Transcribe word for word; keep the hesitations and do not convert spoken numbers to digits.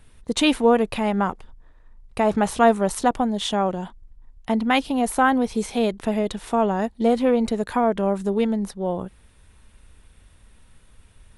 The chief warder came up, gave Maslova a slap on the shoulder, and making a sign with his head for her to follow, led her into the corridor of the women's ward.